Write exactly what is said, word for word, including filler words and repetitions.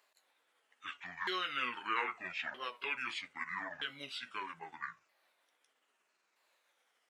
Estudió en el Real Conservatorio Superior de Música de Madrid.